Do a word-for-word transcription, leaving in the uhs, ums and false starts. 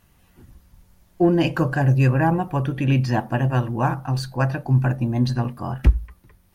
Un ecocardiograma pot utilitzar per avaluar els quatre compartiments del cor.